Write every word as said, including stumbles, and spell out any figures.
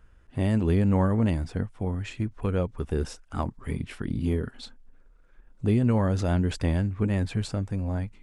And Leonora would answer, for she put up with this outrage for years. Leonora, as I understand, would answer something like,